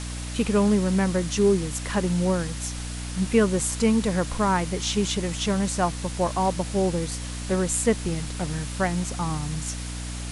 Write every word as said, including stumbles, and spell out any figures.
She could only remember Julia's cutting words, and feel the sting to her pride that she should have shown herself before all beholders the recipient of her friend's alms.